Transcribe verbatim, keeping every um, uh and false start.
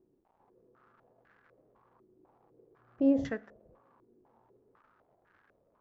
пишет